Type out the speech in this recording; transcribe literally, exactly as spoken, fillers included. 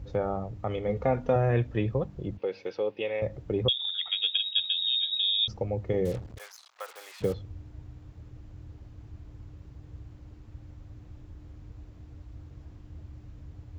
O sea, a mí me encanta el frijol y pues eso tiene frijol, es como que es súper delicioso.